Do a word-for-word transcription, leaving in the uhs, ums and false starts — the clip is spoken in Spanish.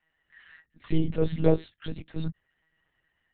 Sí, los, los críticos